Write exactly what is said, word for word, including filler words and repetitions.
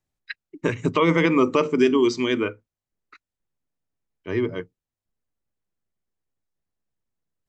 طبعا فاكر ان الطرف ده له اسمه ايه ده. غريب قوي.